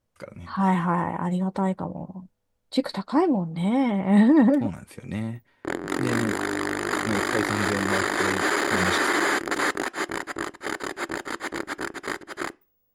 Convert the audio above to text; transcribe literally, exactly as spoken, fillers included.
からね。はいはい。ありがたいかも。軸高いもんね。そうなんですよね。で、もう採算上回って、まあ、飯